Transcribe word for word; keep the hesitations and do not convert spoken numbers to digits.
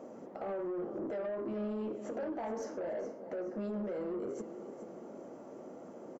um, there will be certain times where the green man is